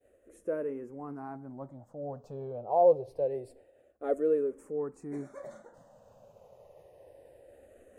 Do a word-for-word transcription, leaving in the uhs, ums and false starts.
study is one that I've been looking forward to, and all of the studies I've really looked forward to.